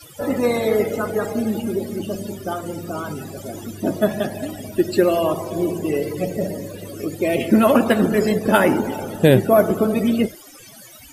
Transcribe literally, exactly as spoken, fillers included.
Che abbia quindici diciassette anni, venti anni, se ce l'ho scritte, ok, una volta mi presentai, eh. ricordi, con dei biglietti.